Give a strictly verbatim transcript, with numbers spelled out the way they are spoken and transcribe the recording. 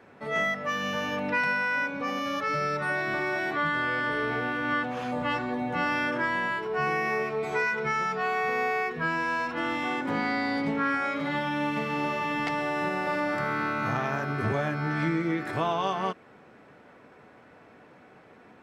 And when ye come